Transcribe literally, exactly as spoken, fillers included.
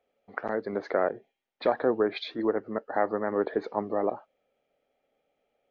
Some clouds in the sky. Jacko wished he would have remembered his umbrella.